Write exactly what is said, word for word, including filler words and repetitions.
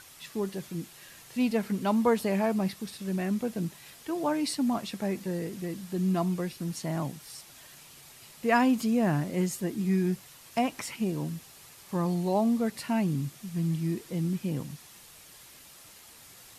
There's four different, three different numbers there. How am I supposed to remember them? Don't worry so much about the, the, the numbers themselves. The idea is that you exhale for a longer time than you inhale.